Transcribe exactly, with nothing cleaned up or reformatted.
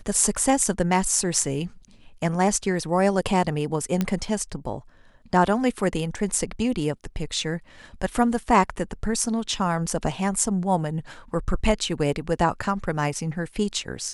The success of The Masked Circe in last year's Royal Academy was incontestable, not only for the intrinsic beauty of the picture, but from the fact that the personal charms of a handsome woman were perpetuated without compromising her features.